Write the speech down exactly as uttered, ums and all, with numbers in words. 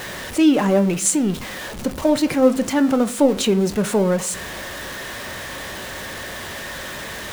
See, Ione, see, the portico of the Temple of Fortune is before us.